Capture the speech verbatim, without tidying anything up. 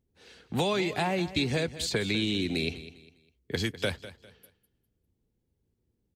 Voi äiti höpsöliini. Ja sitten,